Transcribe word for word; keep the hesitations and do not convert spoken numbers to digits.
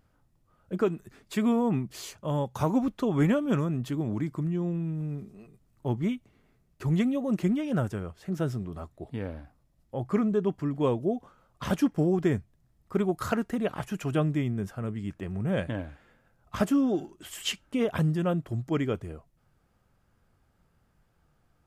그러니까 지금 어 과거부터 왜냐면은 지금 우리 금융업이 경쟁력은 굉장히 낮아요. 생산성도 낮고. 예. 어 그런데도 불구하고 아주 보호된 그리고 카르텔이 아주 조장돼 있는 산업이기 때문에 예. 아주 쉽게 안전한 돈벌이가 돼요.